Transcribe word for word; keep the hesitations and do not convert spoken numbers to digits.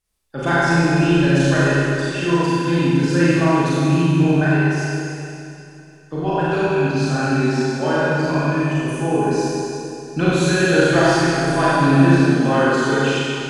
A vaccine we need and spread it. It's pure to clean. To save lives, we need more medics. But what I don't understand is why there was not a move to afford this. No surge as drastic for fighting an invisible virus which,